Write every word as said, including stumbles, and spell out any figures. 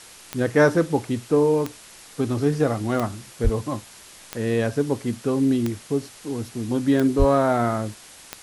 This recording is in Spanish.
Ya que hace poquito, pues no sé si será nueva, pero eh, hace poquito mi hijo estu- estuvimos viendo a